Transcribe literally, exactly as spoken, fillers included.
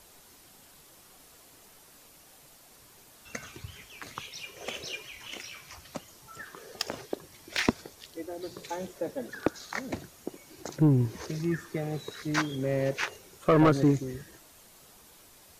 এটা হলো science faculty, হুম, physics, chemistry, math, pharmacy,